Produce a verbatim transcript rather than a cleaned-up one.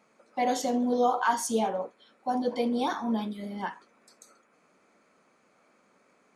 pero se mudó a Seattle cuando tenía un año de edad.